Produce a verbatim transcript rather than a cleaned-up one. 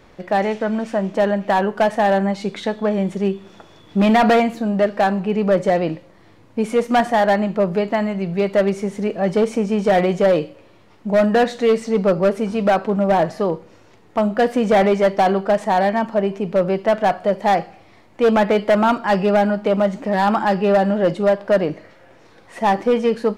કાર્યક્રમનું સંચાલન તાલુકા શાળાના શિક્ષક બહેન શ્રી મીનાબહેન સુંદર કામગીરી બજાવેલ. વિશેષમાં શાળાની ભવ્યતા અને દિવ્યતા વિશે શ્રી અજયસિંહજી જાડેજાએ ગોંડલ સ્ટેટ શ્રી ભગવતસિંહજી બાપુનો વારસો પંકજસિંહ જાડેજા તાલુકા શાળાના ફરીથી ભવ્યતા પ્રાપ્ત થાય તે માટે તમામ આગેવાનો તેમજ ગ્રામ આગેવાનો રજૂઆત કરેલ. સાથે જ એકસો